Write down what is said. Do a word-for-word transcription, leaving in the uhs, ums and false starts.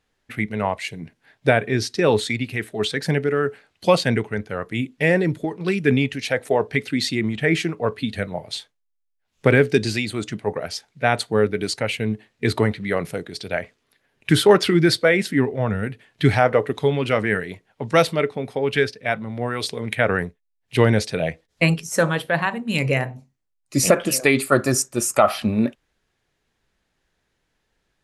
treatment option. That is still C D K four six inhibitor plus endocrine therapy, and importantly, the need to check for P I K three C A mutation or P ten loss. But if the disease was to progress, that's where the discussion is going to be on focus today. To sort through this space, we are honored to have Doctor Komal Javeri, a breast medical oncologist at Memorial Sloan Kettering, join us today. Thank you so much for having me again. To Thank set the you. stage for this discussion,